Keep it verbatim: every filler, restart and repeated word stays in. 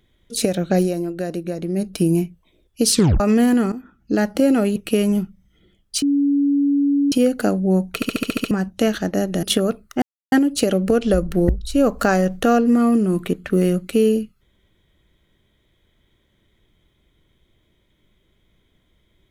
ocito ka yenyo gadi gadi me tinge. I cal meno latin oilo kenyo tye ka wok ki matek adada cut en ocito bot labwo ci okayo tol ma onongo kitweyo ki